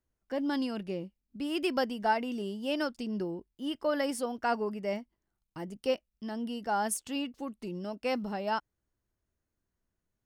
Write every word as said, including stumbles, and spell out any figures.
ಪಕ್ಕದ್ಮನೆಯೋರ್ಗೆ ಬೀದಿ ಬದಿ ಗಾಡಿಲಿ ಏನೋ ತಿಂದು ಈಕೋಲೈ ಸೋಂಕಾಗೋಗಿದೆ, ಅದ್ಕೇ ನಂಗೀಗ ಸ್ಟ್ರೀಟ್ ಫುಡ್ ತಿನ್ನೋಕೇ ಭಯ.